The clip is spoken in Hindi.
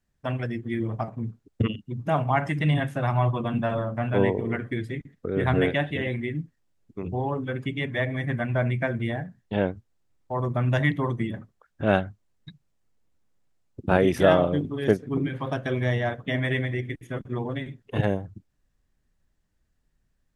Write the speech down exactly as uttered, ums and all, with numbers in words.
दंड देती है वो हाथ में। इतना मारती थी नहीं यार सर हमारे को, डंडा डंडा लेके वो ओ लड़की उसे। फिर हमने क्या किया एक दिन, हम्म, वो लड़की के बैग में से डंडा निकाल दिया हाँ और वो डंडा ही तोड़ दिया। हाँ ये भाई क्या फिर साहब पूरे फिर स्कूल में पता चल गया यार, कैमरे में देखे सब लोगों ने। हाँ